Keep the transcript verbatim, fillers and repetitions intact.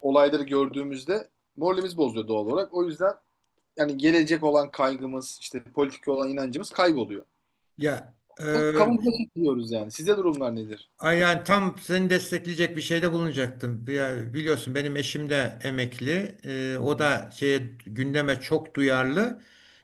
olayları gördüğümüzde moralimiz bozuyor doğal olarak. O yüzden yani gelecek olan kaygımız, işte politik olan inancımız kayboluyor. Ya e, kamuda çekiyoruz yani. Size durumlar nedir? Yani tam seni destekleyecek bir şeyde bulunacaktım. Biliyorsun benim eşim de emekli. E, o da şeye, gündeme çok duyarlı.